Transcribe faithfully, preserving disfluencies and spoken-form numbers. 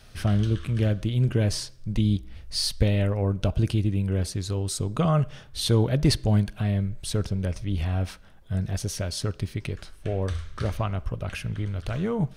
If I'm looking at the ingress, the spare or duplicated ingress is also gone. So at this point, I am certain that we have an S S L certificate for Grafana production green dot i o.